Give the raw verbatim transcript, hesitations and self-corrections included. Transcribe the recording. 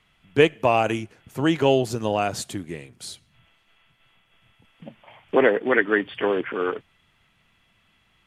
big body, three goals in the last two games. What a what a great story for